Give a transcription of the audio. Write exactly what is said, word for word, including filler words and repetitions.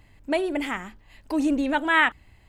ไม่มีปัญหากูยินดีมากๆ